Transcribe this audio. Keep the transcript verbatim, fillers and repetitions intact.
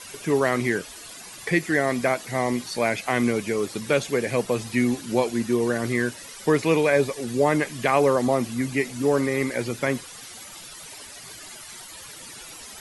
to around here. Patreon.com slash I'm No Joe is the best way to help us do what we do around here. For as little as one dollar a month, you get your name as a thank you.